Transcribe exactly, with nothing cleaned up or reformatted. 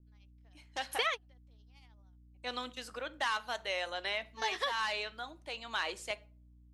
Você ainda tem ela? Eu não desgrudava dela, né? Mas, ah, eu não tenho mais. Se é